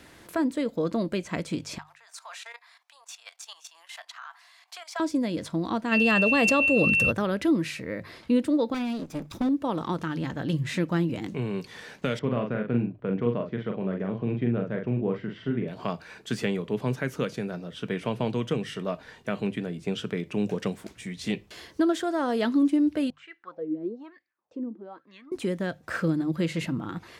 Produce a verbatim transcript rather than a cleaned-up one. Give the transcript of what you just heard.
犯罪活动被采取强制措施，并且进行审查。这个消息呢，也从澳大利亚的外交部我们得到了证实，因为中国官员已经通报了澳大利亚的领事官员。嗯，那说到在本本周早些时候呢，杨恒军呢在中国是失联哈，之前有多方猜测，现在呢是被双方都证实了，杨恒军呢已经是被中国政府拘禁。那么说到杨恒军被拘捕的原因，听众朋友，您觉得可能会是什么？